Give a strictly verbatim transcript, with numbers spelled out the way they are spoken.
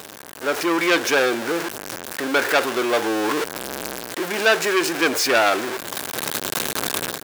la teoria gender, il mercato del lavoro, i villaggi residenziali,